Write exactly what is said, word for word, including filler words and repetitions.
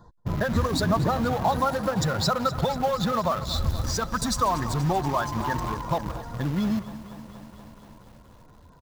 Introducing a brand new online adventure set in the Clone Wars universe. Separatist armies are mobilizing against the Republic, and we need